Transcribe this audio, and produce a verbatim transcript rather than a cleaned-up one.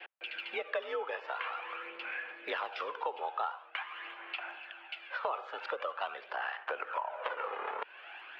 ये कलयुग है साहब, यहाँ झूठ को मौका और सच को धोखा मिलता है।